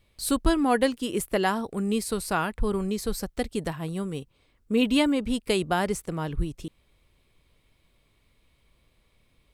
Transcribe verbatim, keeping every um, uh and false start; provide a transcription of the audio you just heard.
Super model کی اصطلاح انیس سو ساٹھ اور انیس سو ستر کی دہائیوں میں میڈیا میں بھی کئی بار استعمال ہوئی تھی۔